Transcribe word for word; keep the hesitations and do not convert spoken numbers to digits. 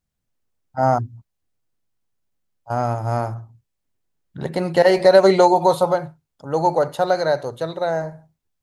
हाँ हाँ हाँ। लेकिन क्या ही करे भाई, लोगों को सब, लोगों को अच्छा लग रहा है तो चल रहा है।